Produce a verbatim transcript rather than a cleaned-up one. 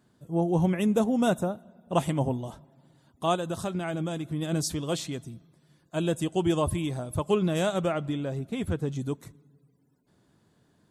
وهم عنده مات رحمه الله. قال: دخلنا على مالك بن أنس في الغشية التي قبض فيها، فقلنا: يا أبا عبد الله كيف تجدك؟